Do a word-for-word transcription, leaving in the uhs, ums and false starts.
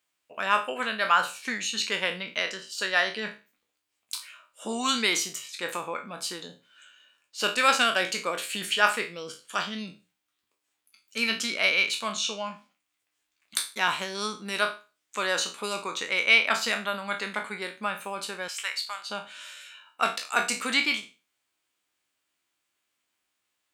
Og jeg har brug for den der meget fysiske handling af det, så jeg ikke hovedmæssigt skal forholde mig til det. Så det var sådan en rigtig godt fif, jeg fik med fra hende. En af de A A-sponsorer, jeg havde netop, hvor jeg så prøvede at gå til A A og se, om der er nogle af dem, der kunne hjælpe mig i forhold til at være slagssponsor. Og, og det kunne de ikke